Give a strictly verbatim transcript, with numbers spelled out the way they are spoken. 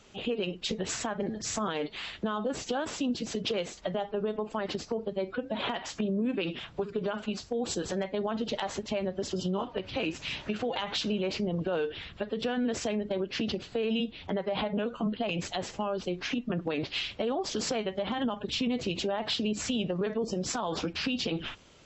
heading to the southern side. Now, this does seem to suggest that the rebel fighters thought that they could perhaps be moving with Gaddafi's forces and that they wanted to ascertain that this was not the case before actually letting them go. But the journalists saying that they were treated fairly and that they had no complaints as far as their treatment went. They also say that they had an opportunity to actually see the rebels themselves retreating